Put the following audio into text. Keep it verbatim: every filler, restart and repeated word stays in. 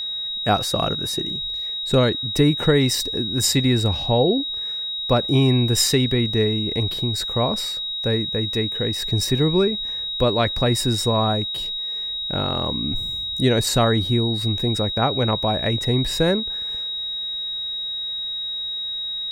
outside of the city. So decreased the city as a whole, but in the C B D and King's Cross, they, they decreased considerably. But like places like, um, you know, Surrey Hills and things like that went up by eighteen percent.